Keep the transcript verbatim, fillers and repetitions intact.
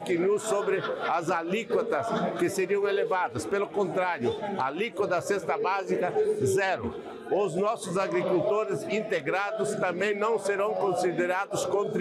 News sobre as alíquotas que seriam elevadas. Pelo contrário, a alíquota da cesta básica, zero. Os nossos agricultores integrados também não serão considerados contribuintes.